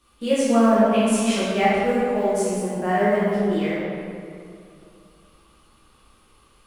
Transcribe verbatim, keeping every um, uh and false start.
He is well and thinks he shall get through the cold season better than we hear.